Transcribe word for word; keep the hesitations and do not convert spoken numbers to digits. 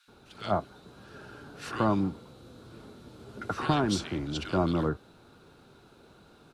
up from a crime scene, as John Miller